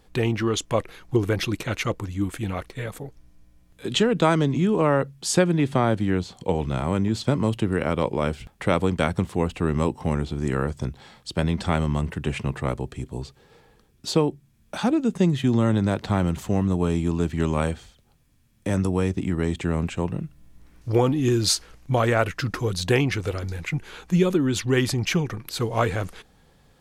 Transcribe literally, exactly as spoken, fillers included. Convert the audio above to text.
dangerous, but will eventually catch up with you if you're not careful. Jared Diamond, you are seventy-five years old now, and you spent most of your adult life traveling back and forth to remote corners of the earth and spending time among traditional tribal peoples. So how did the things you learned in that time inform the way you live your life and the way that you raised your own children? One is my attitude towards danger that I mentioned. The other is raising children. So I have